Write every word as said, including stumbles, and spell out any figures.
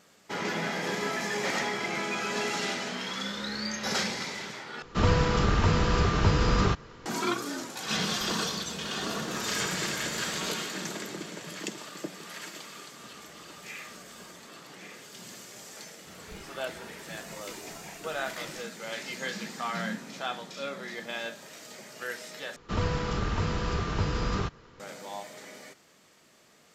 That's an example of what Atmos is, right? You heard the car travel over your head versus just right wall.